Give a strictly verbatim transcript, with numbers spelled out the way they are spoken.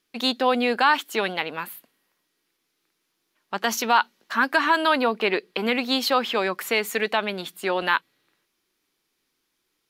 ギ投入が必要になります。私は化学反応におけるエネルギー消費を抑制するために必要な